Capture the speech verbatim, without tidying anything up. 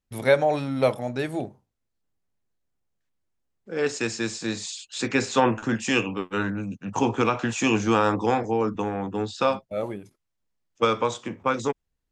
vraiment leur rendez-vous. Et c'est, c'est, c'est, c'est question de culture. Euh, Je trouve que la culture joue un grand rôle dans, dans ça. Ah oui. Euh, Parce que, par exemple,